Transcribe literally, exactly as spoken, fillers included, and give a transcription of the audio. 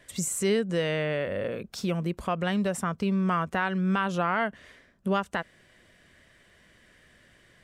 suicides euh, qui ont des problèmes de santé mentale majeurs doivent attendre